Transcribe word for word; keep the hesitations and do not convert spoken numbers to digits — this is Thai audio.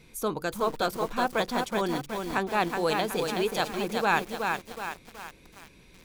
ส่งผลกระทบต่อสุขภาพประชาชนทั้งการป่วยและเสียชีวิตจากภัยพิบัติ